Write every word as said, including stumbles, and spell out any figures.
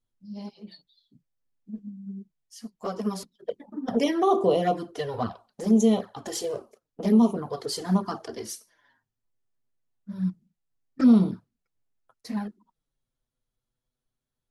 ねうん、そっか、でも、デンマークを選ぶっていうのが、全然私はデンマークのこと知らなかったです。うん。うん。知ら